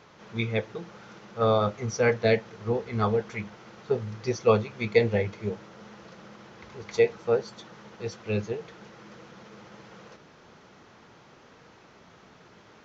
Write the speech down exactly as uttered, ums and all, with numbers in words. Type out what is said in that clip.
we have to uh, insert that row in our tree. So this logic we can write here. Let's check first is present.